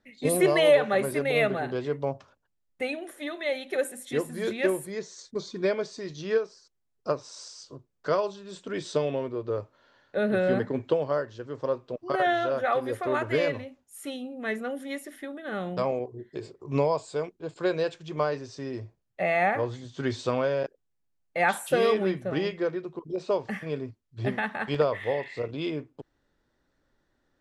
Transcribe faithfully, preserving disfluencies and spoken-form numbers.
E Sim, não, não vou, cinema, e mas é bom, Breaking cinema. Bad é bom. Tem um filme aí que eu assisti Eu esses vi, eu dias. vi esse- no cinema esses dias as, o Caos de Destruição, o nome do, da- do filme, Aham. com Tom Hardy. Já viu falar do Tom Hardy, Não, já já aquele ouvi ator falar do Venom? dele. Sim, mas não vi esse filme, não. Então, esse- nossa, é, um- é frenético demais esse É? Caos de Destruição. É É ação, tiro e então. briga ali do começo ao fim, ali. Vi- Vira-voltas ali.